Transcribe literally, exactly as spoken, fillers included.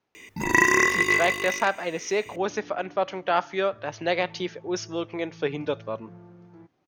Sie trägt deshalb eine sehr große Verantwortung dafür, dass negative Auswirkungen verhindert werden.